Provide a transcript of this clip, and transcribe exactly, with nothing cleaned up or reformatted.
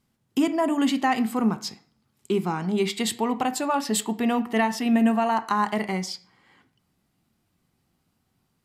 Jedna důležitá informace. Ivan ještě spolupracoval se skupinou, která se jmenovala A R S.